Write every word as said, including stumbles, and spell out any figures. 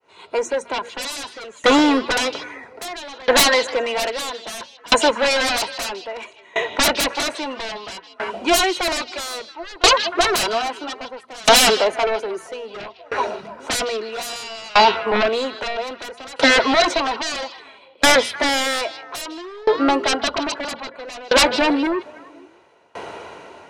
Esto está fácil, simple, pero la verdad es que mi garganta ha sufrido bastante, porque fue sin bomba. Yo hice lo que pude, bueno, no es una cosa extravagante, es algo sencillo, familiar, bonito, en persona, mucho mejor. Este, a mí me encantó cómo quedó, porque la verdad yo no